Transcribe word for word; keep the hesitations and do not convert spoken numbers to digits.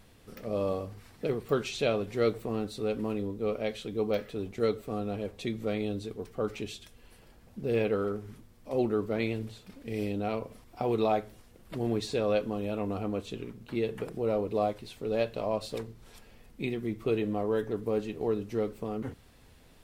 uh, they were purchased out of the drug fund, so that money will go actually go back to the drug fund. I have two vans that were purchased that are older vans, and I I would like, when we sell that money, I don't know how much it would get, but what I would like is for that to also either be put in my regular budget or the drug fund.